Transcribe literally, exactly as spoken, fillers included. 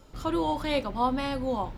เขาดูโอเคกับพ่อแม่กูหรอ